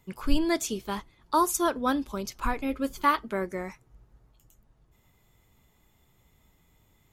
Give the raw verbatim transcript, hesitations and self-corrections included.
Queen Latifah also at one point partnered with Fatburger.